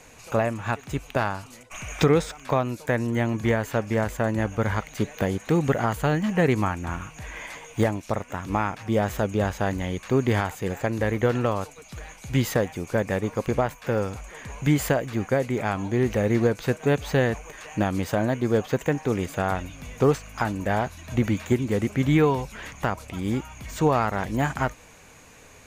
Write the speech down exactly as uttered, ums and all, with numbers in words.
klaim hak cipta. Terus konten yang biasa-biasanya berhak cipta itu berasalnya dari mana? Yang pertama, biasa-biasanya itu dihasilkan dari download, bisa juga dari copy paste, bisa juga diambil dari website-website. Nah, misalnya di website kan tulisan, terus Anda dibikin jadi video, tapi suaranya